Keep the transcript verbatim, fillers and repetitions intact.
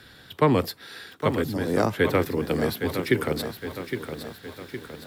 pamats, kāpēc mēs šeit atrodamies. Mums taču ir kāds.